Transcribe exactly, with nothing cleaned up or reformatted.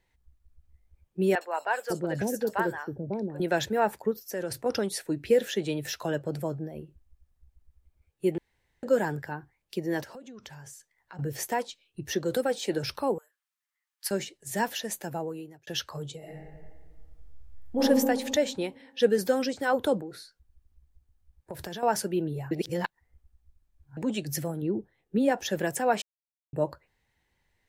Mia była bardzo podekscytowana, ponieważ miała wkrótce rozpocząć swój pierwszy dzień w szkole podwodnej. Jednego ranka, kiedy nadchodził czas, aby wstać i przygotować się do szkoły, coś zawsze stawało jej na przeszkodzie. Muszę wstać wcześnie, żeby zdążyć na autobus, powtarzała sobie Mia. Budzik dzwonił, Mia przewracała się w bok